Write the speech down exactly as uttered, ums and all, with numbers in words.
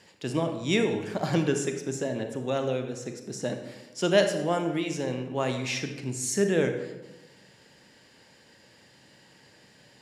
does not yield under six percent. It's well over six percent. So that's one reason why you should consider